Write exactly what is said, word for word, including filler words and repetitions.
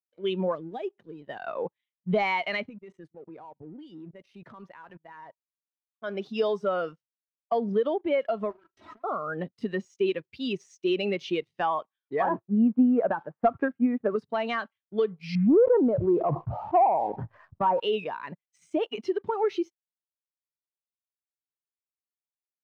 more likely, though, that, and I think this is what we all believe, that she comes out of that on the heels of a little bit of a return to the state of peace, stating that she had felt yeah. uneasy about the subterfuge that was playing out, legitimately appalled by Aegon, say, to the point where she's